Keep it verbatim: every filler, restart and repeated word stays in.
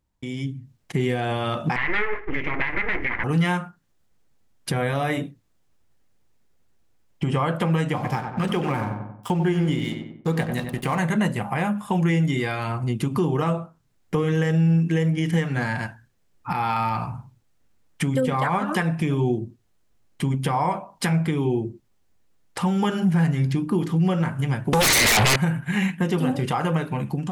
thì, thì ờ, bán á, vì chó bán rất là giỏi luôn nha. Trời ơi, chú chó trong đây giỏi thật. Nói chung là không riêng gì tôi cảm nhận chú chó này rất là giỏi á, không riêng gì ờ, những chú cừu đâu. Tôi lên lên ghi thêm là à, chú Chú chó chó. chăn cừu, chú chó chăn cừu thông minh và những chú cừu thông minh à, nhưng mà cũng nói chung là chú chú chó trong đây cũng cũng